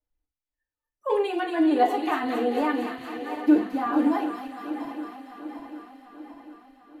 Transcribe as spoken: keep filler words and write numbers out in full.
พรุ่งนี้มันมีราชการอะไรหรือยังหยุดยาวด้วย